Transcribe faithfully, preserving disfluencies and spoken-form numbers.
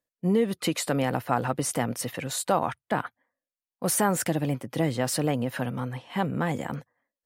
Nu tycks de i alla fall ha bestämt sig för att starta. Och sen ska det väl inte dröja så länge förrän man är hemma igen.